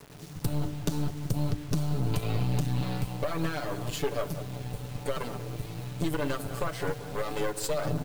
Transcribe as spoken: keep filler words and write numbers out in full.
By now, you should have gotten even enough pressure around the outside.